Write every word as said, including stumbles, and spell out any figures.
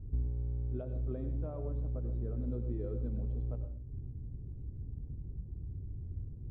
Las Flame Towers aparecieron en los videos de muchos partidos.